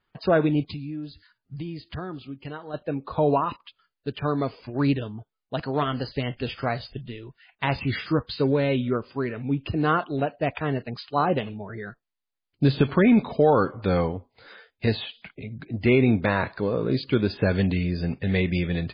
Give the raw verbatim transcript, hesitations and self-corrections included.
That's why we need to use these terms. We cannot let them co-opt the term of freedom like Ron DeSantis tries to do as he strips away your freedom. We cannot let that kind of thing slide anymore here. The Supreme Court, though, is dating back, well, at least through the seventies and, and maybe even into